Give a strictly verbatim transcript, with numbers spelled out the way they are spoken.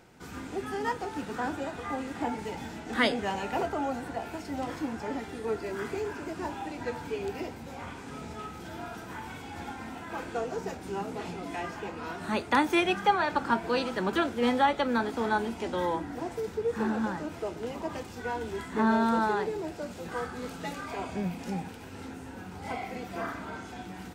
普通だときっと男性だとこういう感じでいいんじゃないかなと思うんですが、はい、私の身長ひゃくごじゅうにセンチでたっぷりと着ているコットンのシャツをご紹介してます。はい、男性で着てもやっぱかっこいいですね。もちろんメンズアイテムなんでそうなんですけど、男性着るとまたちょっと見え方違うんですけど、それでもちょっとこうゆったりと、うんうん、たっぷりと。